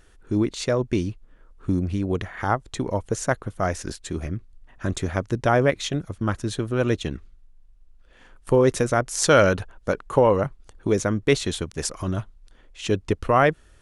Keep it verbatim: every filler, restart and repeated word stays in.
who it shall be whom he would have to offer sacrifices to him, and to have the direction of matters of religion. For it is absurd that Korah, who is ambitious of this honour, should deprive